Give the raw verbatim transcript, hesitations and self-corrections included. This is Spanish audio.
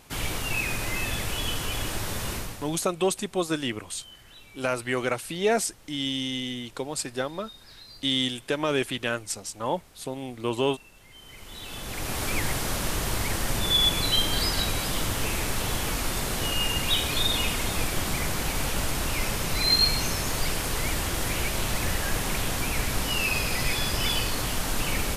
Me gustan dos tipos de libros. Las biografías y... ¿cómo se llama? Y el tema de finanzas, ¿no? Son los dos.